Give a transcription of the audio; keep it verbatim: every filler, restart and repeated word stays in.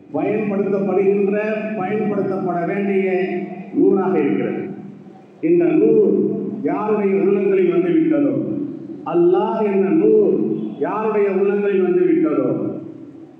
பயன்படுத்தப்படுகின்ற பயன்படுத்தப்பட வேண்டிய நூறாக இருக்கிறது. இந்த நூர் யாருடைய உள்ளங்களில் வந்துவிட்டதோ, அல்லாஹ் என்ற நூர் யாருடைய உள்ளங்களில் வந்துவிட்டதோ,